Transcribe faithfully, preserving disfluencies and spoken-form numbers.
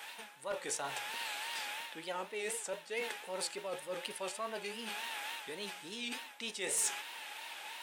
Verb के साथ, तो यहाँ पे सब्जेक्ट और उसके बाद वर्ब की फर्स्ट फॉर्म लगेगी, यानी ही टीचेस।